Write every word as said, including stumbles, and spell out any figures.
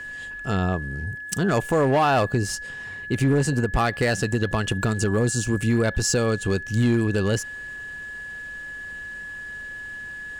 um, I don't know, for a while, because if you listen to the podcast, I did a bunch of Guns N' Roses review episodes with you, the list.